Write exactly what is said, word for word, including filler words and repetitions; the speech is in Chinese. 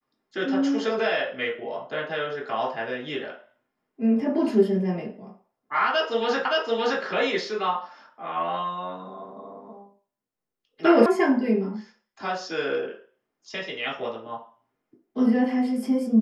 就是他出生嗯在美国，但是他又是港澳台的艺人嗯，他不出生在美国。啊，那怎么是那怎么是可以是呢？啊，那对我方向对吗？他是千禧年火的吗？我觉得他是千禧